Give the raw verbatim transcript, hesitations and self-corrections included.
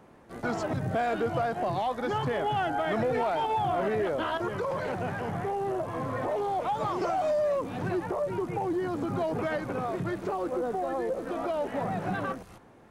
This man decided for August tenth. Number one, over here. Hold on. We told you four years ago, baby. We told you four years ago.